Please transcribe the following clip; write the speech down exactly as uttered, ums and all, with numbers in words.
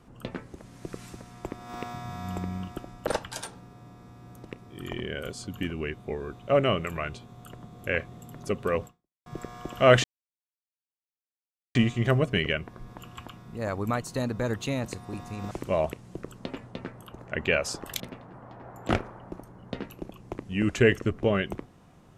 Yeah, this would be the way forward. Oh no, never mind. Hey, what's up, bro? Oh, actually, you can come with me again. Yeah, we might stand a better chance if we team up. Well, I guess. You take the point.